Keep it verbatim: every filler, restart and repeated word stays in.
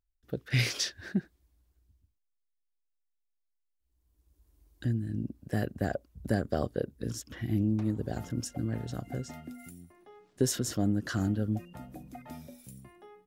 Put paint. And then that that that velvet is hanging near the bathrooms in the writer's office. This was fun, the condom.